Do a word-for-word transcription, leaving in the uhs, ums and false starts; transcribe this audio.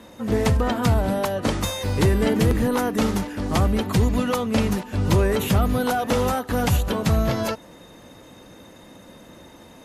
বেবাহার এলে মেঘলা দিন, আমি খুব রঙিন হয়ে সামলাবো আকাশ তোমার।